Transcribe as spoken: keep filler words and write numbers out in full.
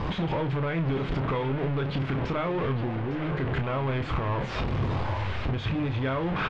nog overeind durft te komen omdat je vertrouwen een behoorlijke knauw heeft gehad. Misschien is jouw